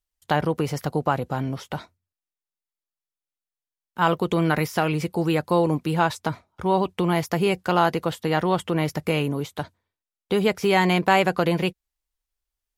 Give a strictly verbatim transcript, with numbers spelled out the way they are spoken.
tai rupisesta kuparipannusta. Alkutunnarissa olisi kuvia koulun pihasta, ruohuttuneesta hiekkalaatikosta ja ruostuneista keinuista, tyhjäksi jääneen päiväkodin rik-